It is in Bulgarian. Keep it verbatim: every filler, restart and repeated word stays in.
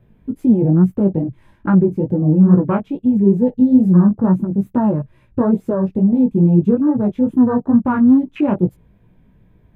асоциирана степен. Амбицията на Уимър обаче излиза и извън класната стая. Той все още не е тинейджър, но вече основал компания, чиято